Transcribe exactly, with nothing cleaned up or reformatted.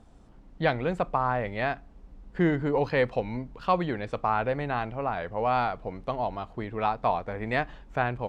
อย่างเรื่องสปาอย่างเงี้ยคือคือโอเคผมเข้าไปอยู่ในสปาได้ไม่นานเท่าไหร่เพราะว่าผมต้องออกมาคุยธุระต่อแต่ทีเนี้ยแฟนผม